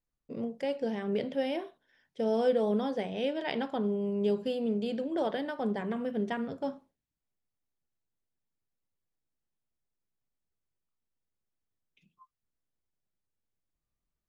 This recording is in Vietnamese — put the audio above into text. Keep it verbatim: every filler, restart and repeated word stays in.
cái cửa hàng miễn thuế á. Trời ơi đồ nó rẻ, với lại nó còn nhiều khi mình đi đúng đợt ấy nó còn giảm năm mươi phần trăm nữa cơ.